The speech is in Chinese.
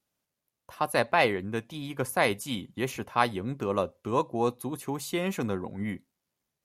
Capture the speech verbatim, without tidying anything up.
他在拜仁的第一个赛季也使他赢得了德国足球先生的荣誉。